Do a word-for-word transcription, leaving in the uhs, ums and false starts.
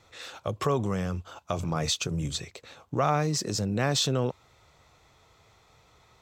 a program of Maestro Music. Rise is a national